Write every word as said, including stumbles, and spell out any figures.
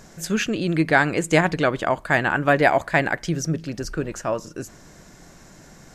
zwischen ihnen gegangen ist, der hatte, glaube ich, auch keine an, weil der auch kein aktives Mitglied des Königshauses ist.